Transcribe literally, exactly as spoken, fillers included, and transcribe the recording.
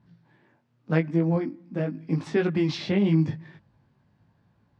Like the one that instead of being shamed,